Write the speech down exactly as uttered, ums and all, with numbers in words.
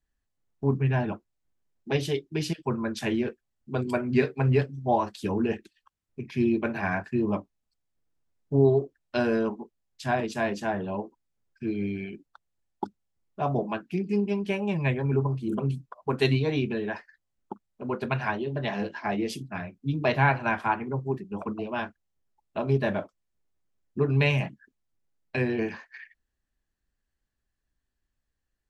พูดไม่ได้หรอกไม่ใช่ไม่ใช่คนมันใช้เยอะมันมันเยอะมันเยอะพอเขียวเลยคือปัญหาคือแบบผู้เออใช่ใช่ใช่แล้วคือระบบมันกิ้งกิ้งแก้งแก้งยังไงก็ไม่รู้บางทีบางทีบทจะดีก็ดีไปเลยนะแต่บทจะปัญหาเยอะปัญหาหายเยอะชิบหายยิ่งไปท่าธนาคารนี่ไม่ต้องพูดถึงเลยคนเยอะมากแล้วมีแต่แบบรุ่นแม่เออ